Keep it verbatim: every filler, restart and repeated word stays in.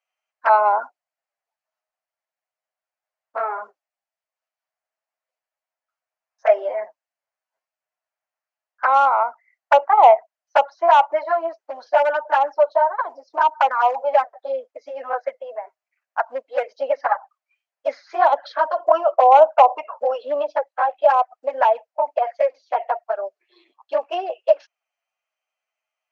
हाँ, हाँ। हाँ। सही है। हाँ, पता है, सबसे आपने जो ये दूसरा वाला प्लान सोचा ना जिसमें आप पढ़ाओगे जाके किसी यूनिवर्सिटी में अपनी पीएचडी के साथ, इससे अच्छा तो कोई और टॉपिक हो ही नहीं सकता कि आप अपने लाइफ को कैसे सेटअप करो। क्योंकि एक